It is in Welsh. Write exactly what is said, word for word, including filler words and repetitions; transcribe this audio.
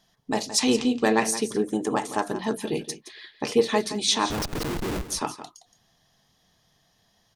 Mae'r teulu welais ti flwyddyn ddiwethaf yn hyfryd, felly rhaid i ni siarad gyda'n nhw eto.